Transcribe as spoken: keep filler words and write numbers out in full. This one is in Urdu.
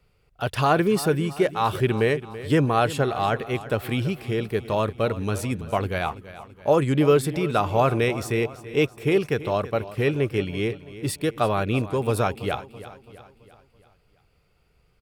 اٹھارہویں صدی کے آخر میں یہ مارشل آرٹ ایک تفریحی کھیل کے طور پر مزید بڑھ گیا اور یونیورسٹی لاہور نے اسے ایک کھیل کے طور پر کھیلنے کے لیے اس کے قوانین کو وضع کیا۔